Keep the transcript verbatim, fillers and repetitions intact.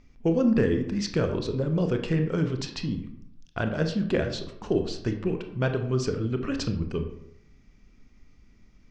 Well, one day these girls and their mother came over to tea, and as you guess, of course, they brought Mademoiselle Le Breton with them.